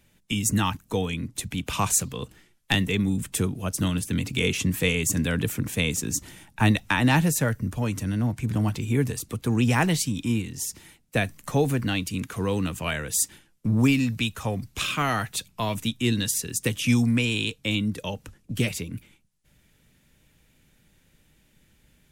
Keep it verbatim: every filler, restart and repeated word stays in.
is not going to be possible. And they move to what's known as the mitigation phase, and there are different phases. And and at a certain point, and I know people don't want to hear this, but the reality is that COVID nineteen coronavirus will become part of the illnesses that you may end up getting.